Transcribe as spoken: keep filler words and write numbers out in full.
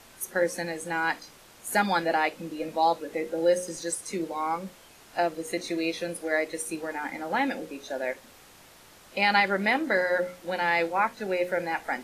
this person is not someone that I can be involved with. The list is just too long of the situations where I just see we're not in alignment with each other. And I remember when I walked away from that friend,